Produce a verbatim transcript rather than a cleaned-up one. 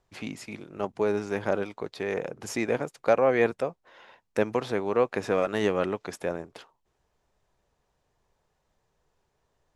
difícil, no puedes dejar el coche. Si dejas tu carro abierto, ten por seguro que se van a llevar lo que esté adentro.